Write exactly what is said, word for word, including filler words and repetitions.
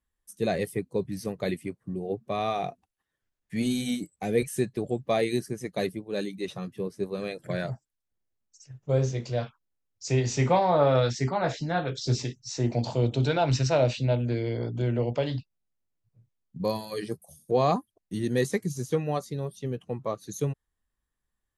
C'était la F A Cup, ils sont qualifiés pour l'Europa. Puis, avec cette Europa, ils risquent de se qualifier pour la Ligue des Champions. C'est vraiment incroyable. Ouais, c'est clair. C'est c'est quand, euh, c'est quand la finale? Parce que c'est c'est contre Tottenham, c'est ça la finale de, de l'Europa League. Bon, je crois, mais c'est que c'est ce mois, sinon, si je ne me trompe pas. C'est ce mois.